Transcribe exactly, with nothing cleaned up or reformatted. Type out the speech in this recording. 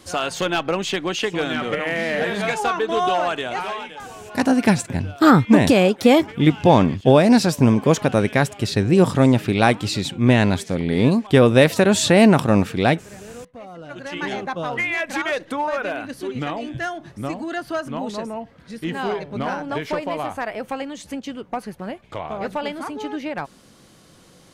A Sônia Abrão chegou chegando. É, a gente quer saber do Dória. Καταδικάστηκαν. Α, οκ, ναι. okay, και. Λοιπόν, ο ένας αστυνομικός καταδικάστηκε σε δύο χρόνια φυλάκισης με αναστολή και ο δεύτερος σε ένα χρόνο φυλάκισης. Quem é a diretora? Não, então, não, segura suas buchas. Não, não, não. Não, foi, não, não foi necessário. Eu falei no sentido... Posso responder? Claro. Eu falei no sentido geral.